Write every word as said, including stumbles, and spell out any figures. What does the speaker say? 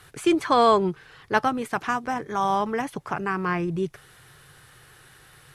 สิ้นเชิงแล้วก็มีสภาพแวดล้อมและสุขอนามัยดี